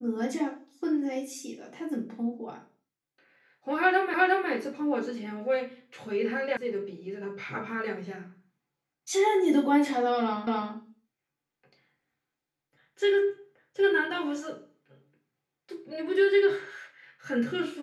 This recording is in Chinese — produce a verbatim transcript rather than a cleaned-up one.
哪吒混在一起了，他怎么喷火啊？红孩儿他每孩儿他每次喷火之前，我会捶他两自己的鼻子，他啪啪两下。这你都观察到了？这个这个难道不是？你不觉得这个很特殊